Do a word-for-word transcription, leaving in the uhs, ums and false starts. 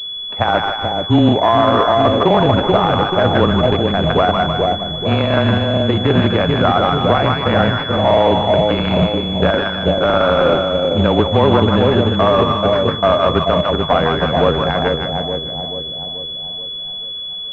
cats who are uh, thorn in the side, as one would think at West, and they did it again. Uh, Brian Ferentz called a game that, uh, you know, was more reminiscent of, uh, of a dumpster fire than it was an aggregate.